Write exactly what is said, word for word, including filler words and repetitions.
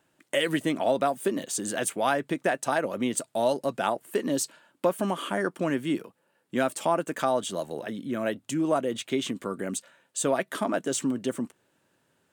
everything all about fitness. That's why I picked that title. I mean, it's all about fitness, but from a higher point of view. You know, I've taught at the college level, I, you know, and I do a lot of education programs. So I come at this from a different